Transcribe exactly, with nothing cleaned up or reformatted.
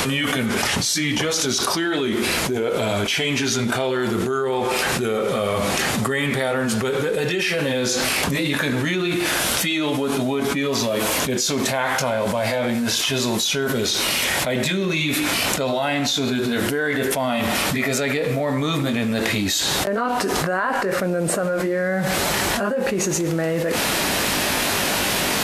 And you can see just as clearly the uh, changes in color, the burl, the uh, grain patterns. But the addition is that you can really feel what the wood feels like. It's so tactile by having this chiseled surface. I do leave the lines so that they're very defined because I get more movement in the piece. They're not that different than some of your other pieces you've made. That